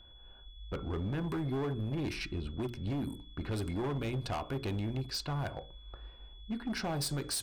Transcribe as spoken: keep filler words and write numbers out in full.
But remember, your niche is with you because of your main topic and unique style. You can try some experimentation